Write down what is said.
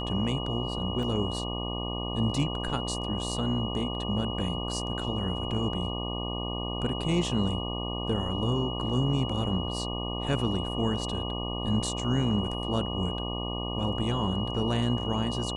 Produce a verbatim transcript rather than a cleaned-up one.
to maples and willows, and deep cuts through sun-baked mudbanks the color of adobe. But occasionally there are low, gloomy bottoms, heavily forested and strewn with floodwood, while beyond the land rises